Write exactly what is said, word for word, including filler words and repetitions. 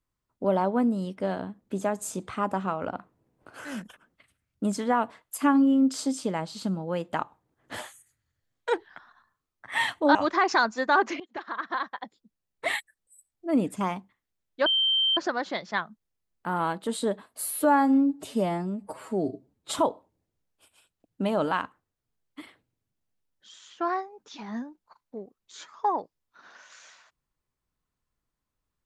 我来问你一个比较奇葩的，好了，嗯，你知道苍蝇吃起来是什么味道？我不太想知道这个答案。那你猜有有什么选项？啊、就是酸、甜、苦、臭，没有辣。酸甜苦臭，